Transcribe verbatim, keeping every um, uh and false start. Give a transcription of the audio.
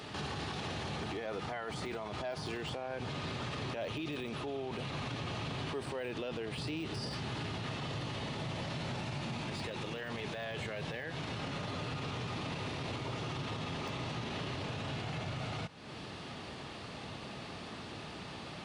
You have the power seat on the passenger side. Got heated and cooled perforated leather seats. It's got the Laramie badge right there.